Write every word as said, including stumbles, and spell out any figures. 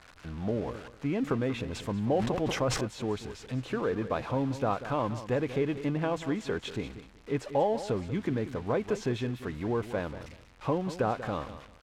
and more. The information is from multiple trusted sources and curated by Homes dot com's dedicated in-house research team. It's all so you can make the right decision for your family. Homes dot com.